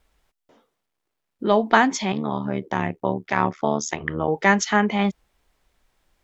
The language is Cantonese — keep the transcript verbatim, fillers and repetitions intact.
老闆請我去大埔滘科城路間餐廳